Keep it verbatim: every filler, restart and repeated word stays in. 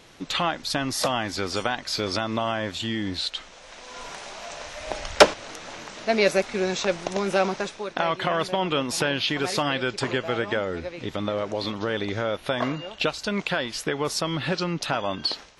types and sizes of axes and knives used. Our correspondent says she decided to give it a go, even though it wasn't really her thing, just in case there was some hidden talent.